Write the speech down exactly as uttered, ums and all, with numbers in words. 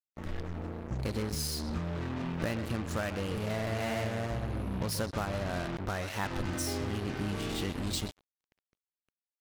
It is Bandcamp Friday. Yeah. Also by uh, by Happens. You, you should you should